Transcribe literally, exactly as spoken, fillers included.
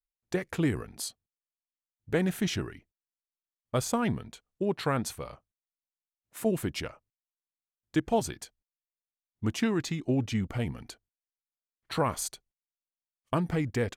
debt clearance, beneficiary, assignment or transfer, forfeiture, deposit, maturity or due payment, trust, unpaid debt